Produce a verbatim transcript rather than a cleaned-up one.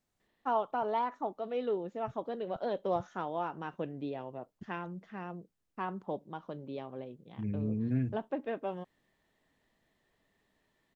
เขาตอนแรกเขาก็ไม่รู้ใช่ไหมเขาก็นึกว่าเออตัวเขาอ่ะมาคนเดียวแบบข้ามข้ามข้ามภพมาคนเดียวอะไรอย่างเงี้ยอืเออแล้วมไปไป